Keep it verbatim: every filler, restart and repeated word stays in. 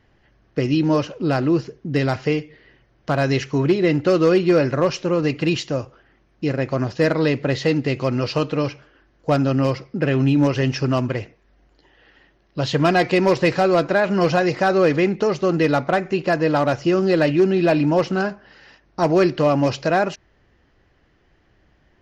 Pedimos la luz de la fe para descubrir en todo ello el rostro de Cristo y reconocerle presente con nosotros cuando nos reunimos en su nombre. La semana que hemos dejado atrás nos ha dejado eventos donde la práctica de la oración, el ayuno y la limosna ha vuelto a mostrar